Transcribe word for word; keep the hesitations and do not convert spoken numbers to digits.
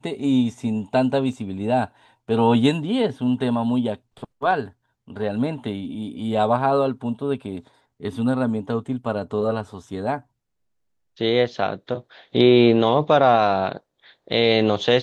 y sin tanta visibilidad, pero hoy en día es un tema muy actual, realmente, y, y ha bajado al punto de que es una herramienta útil para toda la sociedad. Sí, exacto. Y no para, eh, no sé